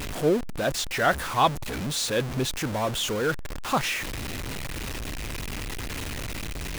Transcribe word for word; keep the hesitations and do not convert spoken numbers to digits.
"Oh, that's Jack Hobkins," said Mister Bob Sawyer. "Hush!"